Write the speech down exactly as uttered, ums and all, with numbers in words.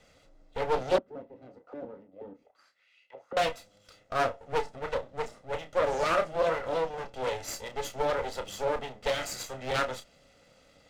It will look like it has a cooler in the engine. In fact, uh, with, with, the, with, when you put a lot of water all in one place, and this water is absorbing gases from the atmosphere,